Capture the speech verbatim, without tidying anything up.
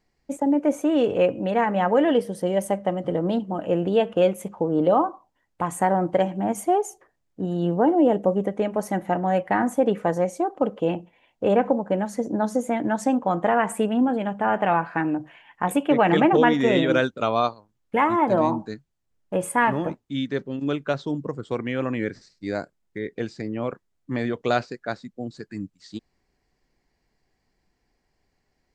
Precisamente sí, eh, mira, a mi abuelo le sucedió exactamente lo mismo. El día que él se jubiló, pasaron tres meses y bueno, y al poquito tiempo se enfermó de cáncer y falleció porque era como que no se, no se, se- no se encontraba a sí mismo si no estaba trabajando. Así que Es que bueno, el menos mal hobby de ellos que, era el trabajo, claro, tristemente, ¿no? exacto. Y te pongo el caso de un profesor mío de la universidad, que el señor me dio clase casi con setenta y cinco.